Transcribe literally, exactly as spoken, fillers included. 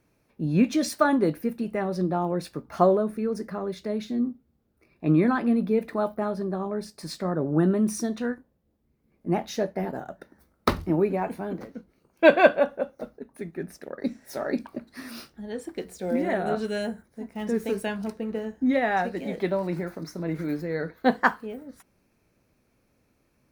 You just funded fifty thousand dollars for polo fields at College Station, and you're not going to give twelve thousand dollars to start a women's center? And that shut that up. And we got funded. It's a good story. Sorry. That is a good story. Yeah. Those are the, the kinds There's of things a, I'm hoping to Yeah, to that get. You can only hear from somebody who was there. Yes.